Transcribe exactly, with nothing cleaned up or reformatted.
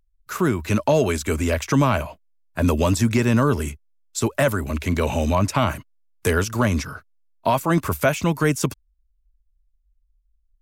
Crew can always go the extra mile, and the ones who get in early so everyone can go home on time. There's Grainger, offering professional-grade supply.